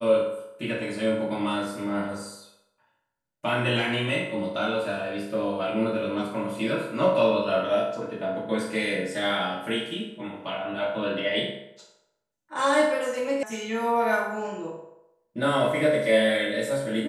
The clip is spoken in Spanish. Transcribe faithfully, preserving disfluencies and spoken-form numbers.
Oh, fíjate que soy un poco más, más fan del anime como tal, o sea, he visto algunos de los más conocidos, no todos, la verdad, porque tampoco es que sea friki como para andar todo el día ahí. Ay, pero dime que si yo vagabundo. No, fíjate que esas películas